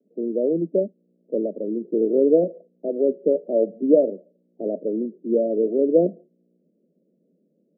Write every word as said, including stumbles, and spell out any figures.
República Única, con la provincia de Huelva, ha vuelto a obviar a la provincia de Huelva